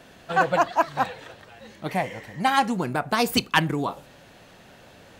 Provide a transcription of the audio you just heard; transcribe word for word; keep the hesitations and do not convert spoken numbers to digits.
โอเคโอเคน่าดูเหมือนแบบได้สิบอันรัว